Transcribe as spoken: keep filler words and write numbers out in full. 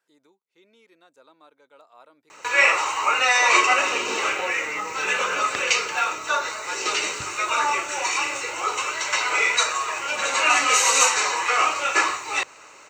ಇದು ಹಿನ್ನೀರಿನ ಜಲಮಾರ್ಗಗಳ ಆರಂಭಿಕ